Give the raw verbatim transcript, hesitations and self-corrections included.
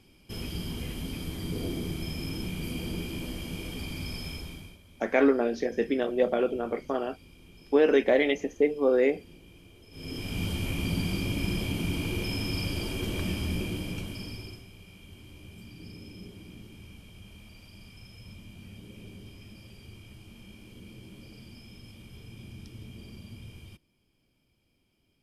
sacarle una benzodiazepina de un día para el otro a una persona, puede recaer en ese sesgo de